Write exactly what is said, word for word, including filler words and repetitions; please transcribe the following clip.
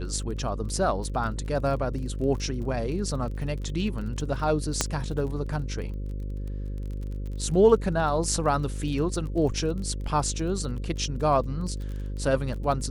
which are themselves bound together by these watery ways and are connected even to the houses scattered over the country. Smaller canals surround the fields and orchards, pastures, and kitchen gardens, serving at once